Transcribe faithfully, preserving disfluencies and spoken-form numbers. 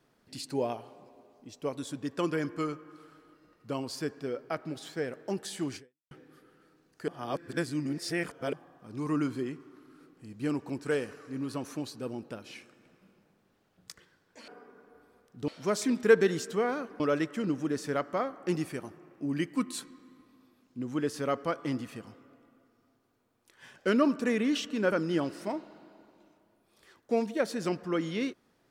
Histoire, histoire de se détendre un peu dans cette atmosphère anxiogène que ne sert pas à nous relever et bien au contraire, il nous enfonce davantage. Donc, voici une très belle histoire dont la lecture ne vous laissera pas indifférent, ou l'écoute ne vous laissera pas indifférent. Un homme très riche qui n'avait ni enfant convie à ses employés